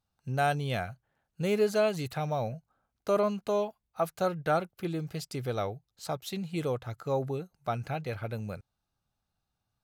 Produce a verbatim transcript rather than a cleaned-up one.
नानीआ नै रोजा जिथाम आव टरंट' आफ्टर डार्क फिल्म फेस्टिवलआव साबसिन हिर' थाखोआवबो बान्था देरहादोंमोन।